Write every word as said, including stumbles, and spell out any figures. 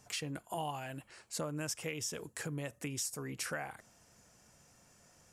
action on. So in this case, it would commit these three tracks.